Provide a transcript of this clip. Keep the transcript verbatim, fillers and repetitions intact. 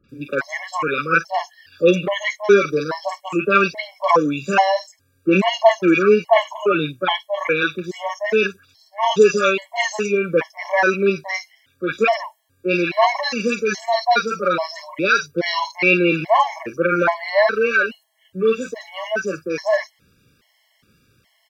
indicaciones sobre la marcha a un proyecto de ordenanza absolutamente improvisadas que nunca tuvieron un cálculo del impacto real que se iba a hacer, no se sabe qué se iba a invertir realmente. Pues claro, en el nombre dicen que es una tasa para la seguridad, pero en el nombre, pero en la vida real no se tenía una certeza de